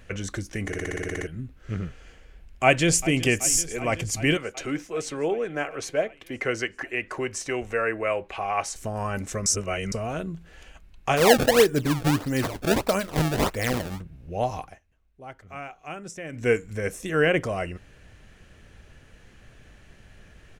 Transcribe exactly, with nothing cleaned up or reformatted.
judges could think of it. Mm-hmm. I just think I just, it's just, like it's a bit of a toothless rule in that respect, because it it could still very well pass fine from surveying side. I also think the big thing for me is I just don't understand why. Like I, I understand the the theoretical argument.